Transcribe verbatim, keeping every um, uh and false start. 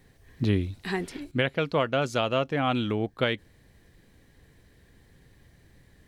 जी हाँ जी। मेरा ख्याल तुहाडा ज़्यादा ध्यान लोक गायक